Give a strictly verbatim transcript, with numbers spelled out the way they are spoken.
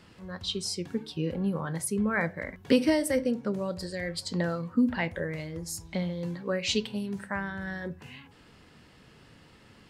and that she's super cute and you want to see more of her. Because I think the world deserves to know who Piper is and where she came from.